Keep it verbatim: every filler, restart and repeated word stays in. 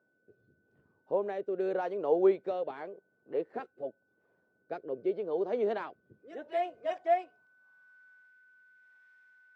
Hôm nay tôi đưa ra những nội quy cơ bản để khắc phục. Các đồng chí chiến hữu thấy như thế nào? Nhất trí, nhất trí.